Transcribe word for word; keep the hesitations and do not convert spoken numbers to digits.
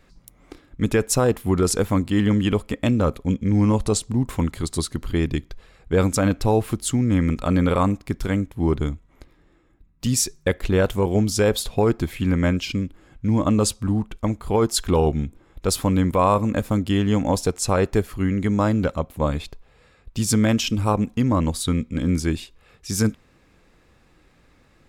Mit der Zeit wurde das Evangelium jedoch geändert und nur noch das Blut von Christus gepredigt, während seine Taufe zunehmend an den Rand gedrängt wurde. Dies erklärt, warum selbst heute viele Menschen nur an das Blut am Kreuz glauben, das von dem wahren Evangelium aus der Zeit der frühen Gemeinde abweicht. Diese Menschen haben immer noch Sünden in sich. Sie sind